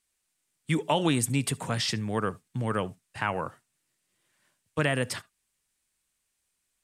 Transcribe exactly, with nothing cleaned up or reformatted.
You always need to question mortal, mortal power. But at a time,